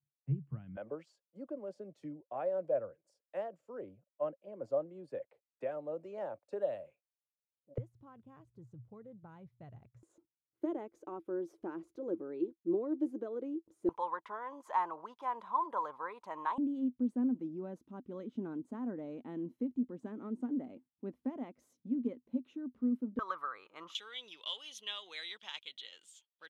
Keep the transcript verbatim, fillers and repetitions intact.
Hey, Prime members, you can listen to Eye on Veterans ad-free on Amazon Music. Download the app today. This podcast is supported by FedEx. FedEx offers fast delivery, more visibility, simple returns, and weekend home delivery to ninety-eight percent of the U S population on Saturday and fifty percent on Sunday. With FedEx, you get picture proof of delivery, ensuring you always know where your package is. Return